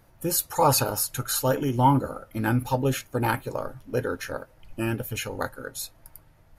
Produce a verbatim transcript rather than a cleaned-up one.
This process took slightly longer in unpublished vernacular literature and official records.